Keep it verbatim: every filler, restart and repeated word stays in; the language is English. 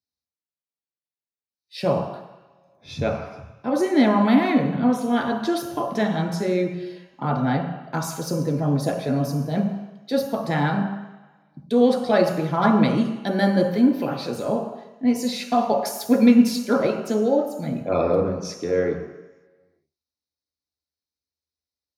Shock. Shock. I was in there on my own. I was like, I just popped down to, I don't know, ask for something from reception or something. Just popped down, doors closed behind me, and then the thing flashes up, and it's a shark swimming straight towards me. Oh, that would have been scary.